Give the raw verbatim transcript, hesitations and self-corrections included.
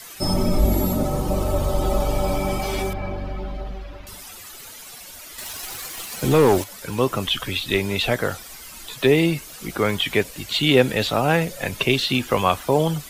Hello and welcome to Crazy Danish Hacker. Today we're going to get the T M S I and K C from our phone